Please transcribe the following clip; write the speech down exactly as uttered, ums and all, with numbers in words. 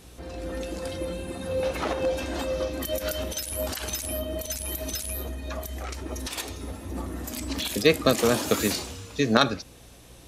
Где куда-то, что здесь? Здесь надо.